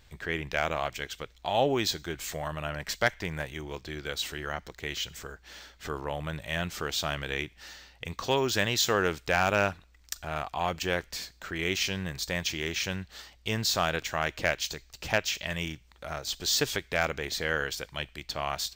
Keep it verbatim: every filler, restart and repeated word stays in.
and creating data objects, but always a good form, and I'm expecting that you will do this for your application for, for Roman and for assignment eight. Enclose any sort of data uh, object creation, instantiation inside a try-catch to catch any uh, specific database errors that might be tossed